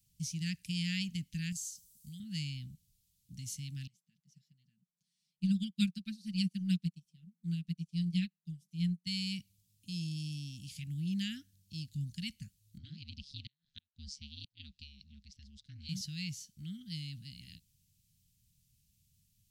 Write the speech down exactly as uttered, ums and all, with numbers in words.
necesidad que hay detrás, ¿no? de, de ese malestar que se ha generado. Y luego el cuarto paso sería hacer una petición, una petición ya consciente y, y genuina y concreta, ¿no? Y dirigida a conseguir lo que, lo que estás buscando, ¿no? Eso es, ¿no? Eh, eh,